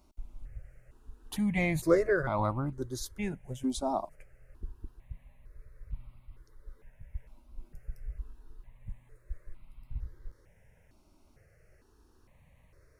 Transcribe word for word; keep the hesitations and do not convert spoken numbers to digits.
Two days later, however, the dispute was resolved.